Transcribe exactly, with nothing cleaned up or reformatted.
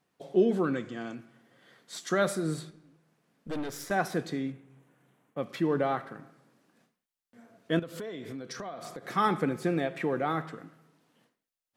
over and again stresses the necessity of pure doctrine and the faith and the trust, the confidence in that pure doctrine.